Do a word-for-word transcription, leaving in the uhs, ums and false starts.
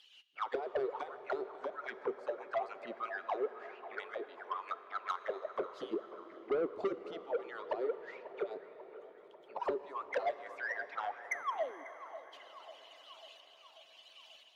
Now, God will literally put seven thousand people in your life. I mean, maybe, well, I'm not, I'm not going to, but He will put people in your life that will help you and guide you through your time.